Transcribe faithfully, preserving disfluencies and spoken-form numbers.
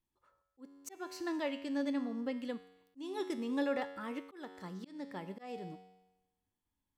ഉച്ചഭക്ഷണം കഴിക്കുന്നതിന് മുമ്പെങ്കിലും നിങ്ങൾക്ക് നിങ്ങളുടെ അഴുക്കുള്ള കൈയൊന്ന് കഴുകായിരുന്നു.